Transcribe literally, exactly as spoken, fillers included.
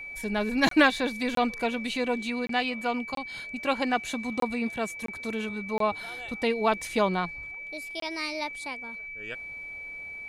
Na, na nasze zwierzątka, żeby się rodziły, na jedzonko i trochę na przebudowę infrastruktury, żeby była tutaj ułatwiona. Wszystkiego najlepszego.